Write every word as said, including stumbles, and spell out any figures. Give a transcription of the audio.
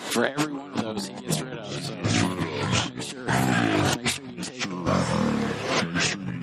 for every one of those he gets rid of. So make sure, make sure you take